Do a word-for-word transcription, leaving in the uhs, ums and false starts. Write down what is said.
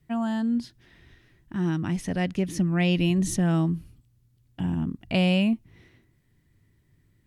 Ireland. Um, I said I'd give some ratings. So, um, A,